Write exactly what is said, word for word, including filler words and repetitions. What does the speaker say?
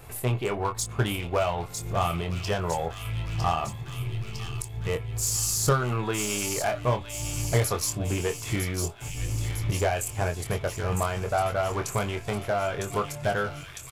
think it works pretty well um, in general. Um, it certainly, I, well, I guess let's leave it to you guys to kind of just make up your own mind about uh, which one you think uh, it works better.